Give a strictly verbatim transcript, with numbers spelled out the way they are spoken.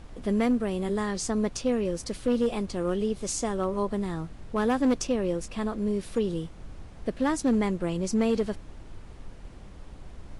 The membrane allows some materials to freely enter or leave the cell or organelle, while other materials cannot move freely. The plasma membrane is made of a